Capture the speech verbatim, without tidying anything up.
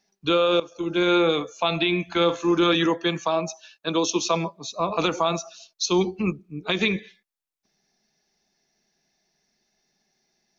the through the funding uh, through the European funds and also some other funds. So I think